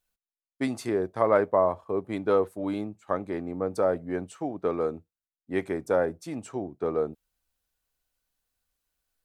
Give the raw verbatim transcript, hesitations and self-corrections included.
并且他来把和平的福音传给你们在远处的人，也给在近处的人。